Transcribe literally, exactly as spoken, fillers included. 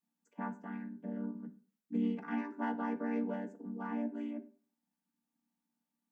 Cast iron boom. The ironclad library was widely